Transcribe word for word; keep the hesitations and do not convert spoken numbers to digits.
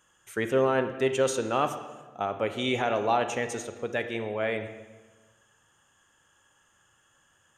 Free throw line, did just enough, uh, but he had a lot of chances to put that game away.